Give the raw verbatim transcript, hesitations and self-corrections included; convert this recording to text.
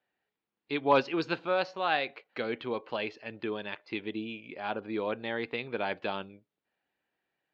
It was it was the first like go to a place and do an activity out of the ordinary thing that I've done